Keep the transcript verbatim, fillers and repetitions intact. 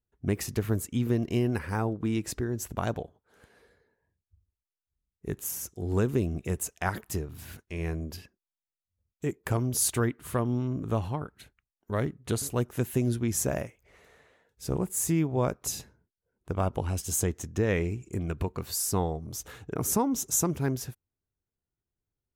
makes a difference even in how we experience the Bible. It's living, it's active, and it comes straight from the heart, right? Just like the things we say. So let's see what the Bible has to say today in the book of Psalms. Now, Psalms sometimes